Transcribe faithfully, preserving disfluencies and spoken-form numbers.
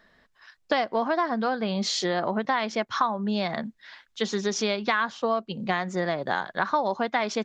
对，我会带很多零食，我会带一些泡面，就是这些压缩饼干之类的，然后我会带一些